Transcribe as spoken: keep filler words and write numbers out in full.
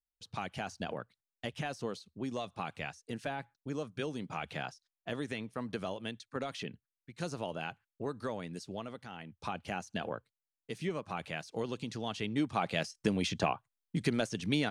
Podcast Network. At CastSource, we love podcasts. In fact, we love building podcasts, everything from development to production. Because of all that, we're growing this one-of-a-kind podcast network. If you have a podcast or looking to launch a new podcast, then we should talk. You can message me on